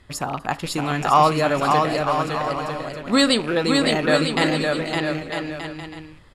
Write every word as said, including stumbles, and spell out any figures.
herself after she learns all the other ones are dead. Really, really, really random and